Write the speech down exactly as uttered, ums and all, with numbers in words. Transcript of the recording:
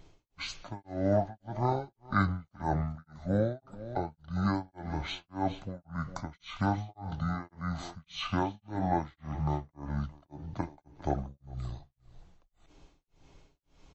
Aquesta ordre entra en vigor el dia de la seva publicació en el Diari Oficial de la Generalitat de Catalunya.